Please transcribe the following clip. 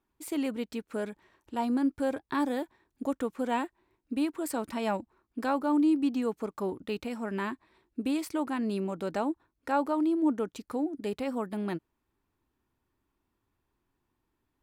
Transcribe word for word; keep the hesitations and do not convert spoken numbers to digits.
सेलिब्रिटिफोर, लाइमोनफोर आरो गथ'फोरा बे फोसावथायाव गाव गावनि भिडिअ'फोरखौ दैथायहरना बे स्ल'गाननि मददाव गाव गावनि मददथिखौ दैथायहरदोंमोन।